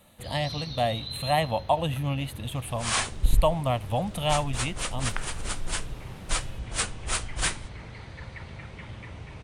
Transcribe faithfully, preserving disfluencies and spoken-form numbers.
Eigenlijk bij vrijwel alle journalisten een soort van standaard wantrouwen zit aan